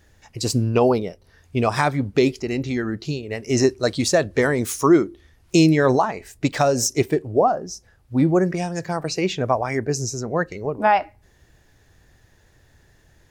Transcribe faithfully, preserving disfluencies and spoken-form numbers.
and just knowing it. You know, have you baked it into your routine? And is it, like you said, bearing fruit in your life? Because if it was, we wouldn't be having a conversation about why your business isn't working, would we? Right.